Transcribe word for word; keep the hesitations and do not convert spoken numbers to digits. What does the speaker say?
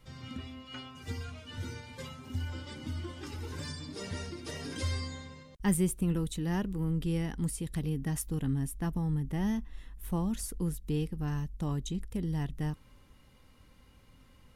Aziz tinglovchilar, bugungi musiqali dasturimiz davomida fors, o'zbek va tojik tillarida